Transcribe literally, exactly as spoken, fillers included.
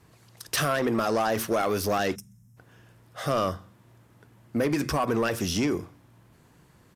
time in my life where I was like, huh, maybe the problem in life is you.